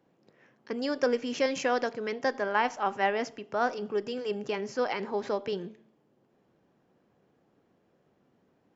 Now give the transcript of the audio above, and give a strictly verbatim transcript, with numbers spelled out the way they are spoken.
a new television show documented the lives of various people, including Lim Thean Soo and Ho Sou Ping.